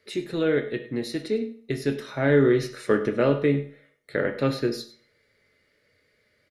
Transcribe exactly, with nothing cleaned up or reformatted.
Particular ethnicity is at higher risk for developing keratosis.